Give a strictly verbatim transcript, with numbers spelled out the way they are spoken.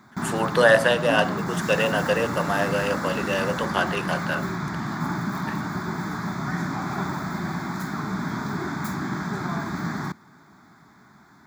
Food तो ऐसा है कि आदमी कुछ करे ना करे, कमाएगा या कॉलेज जाएगा तो खाते ही खाता है।